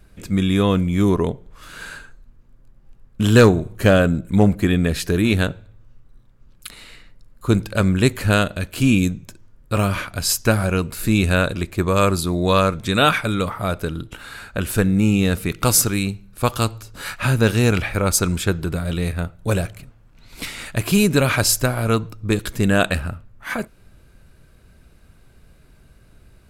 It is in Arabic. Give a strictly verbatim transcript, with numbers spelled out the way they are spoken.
مليون يورو لو كان ممكن إني أشتريها كنت أملكها أكيد راح أستعرض فيها لكبار زوار جناح اللوحات الفنية في قصري فقط، هذا غير الحراسة المشددة عليها، ولكن أكيد راح أستعرض باقتنائها حتى